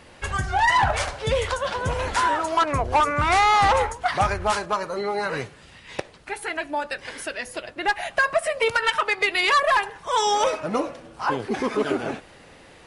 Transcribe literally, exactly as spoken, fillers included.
Tulungan mo kami! Bakit, bakit, bakit? Ano nangyari? Kasi nag-motel kami sa restaurant nila, tapos hindi man lang kami binayaran. Oh. Ano?